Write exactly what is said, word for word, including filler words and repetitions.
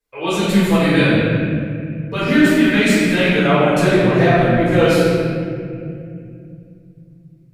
I wasn't too funny then. But here's the amazing thing that I want to tell you what happened, because